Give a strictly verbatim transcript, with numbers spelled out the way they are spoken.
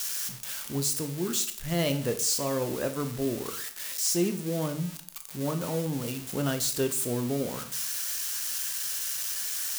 was the worst pang that sorrow ever bore, save one, one only, when I stood forlorn.